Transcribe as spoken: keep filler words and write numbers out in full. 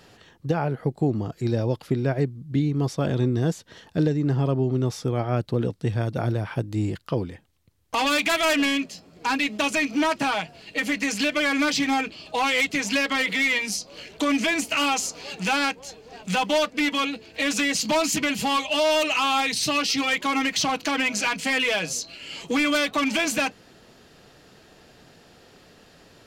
دعا الحكومة إلى وقف اللعب بمصائر الناس الذين هربوا من الصراعات والاضطهاد على حد قوله. Our government, and it doesn't matter if it is Liberal National or it is Labour Greens, convinced us that the boat people is responsible for all our socio-economic shortcomings and failures. We were convinced that